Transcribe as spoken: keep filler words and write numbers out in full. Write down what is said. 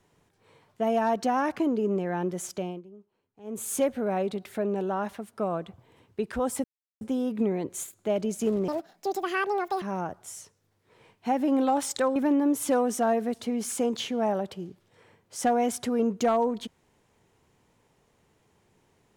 They are darkened in their understanding and separated from the life of God because of the ignorance that is in them due to the hardening of their hearts, having lost all, given themselves over to sensuality so as to indulge